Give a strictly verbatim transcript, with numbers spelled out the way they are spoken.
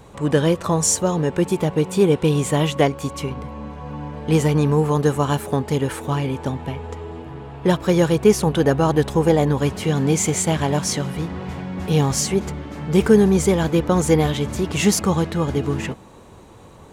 poudrée transforme petit à petit les paysages d'altitude. Les animaux vont devoir affronter le froid et les tempêtes. Leurs priorités sont tout d'abord de trouver la nourriture nécessaire à leur survie et ensuite d'économiser leurs dépenses énergétiques jusqu'au retour des beaux jours.